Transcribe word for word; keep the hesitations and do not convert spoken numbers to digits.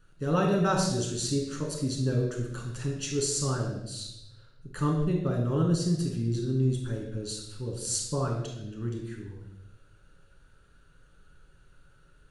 The Allied ambassadors received Trotsky's note with contemptuous silence, accompanied by anonymous interviews in the newspapers full of spite and ridicule.